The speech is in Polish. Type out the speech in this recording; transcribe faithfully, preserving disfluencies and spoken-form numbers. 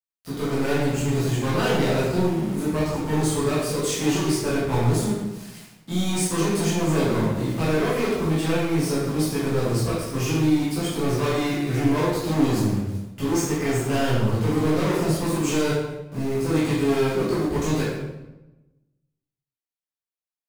To to generalnie brzmi dosyć banalnie, ale w tym wypadku pomysłodawcy odświeżyli stary pomysł i stworzyli coś nowego. I Parerowie odpowiedzialni za turystykę na Wyspach stworzyli coś, co nazwali remote tourism, turystykę zdalną. To wyglądało w ten sposób, że wtedy, kiedy no to był początek